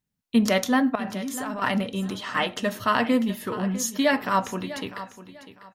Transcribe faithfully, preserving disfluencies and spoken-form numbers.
In Lettland war dies aber eine ähnlich heikle Frage wie für uns die Agrarpolitik.